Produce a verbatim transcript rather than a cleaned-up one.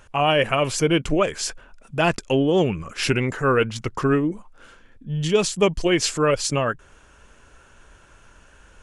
I have said it twice. That alone should encourage the crew. Just the place for a snark.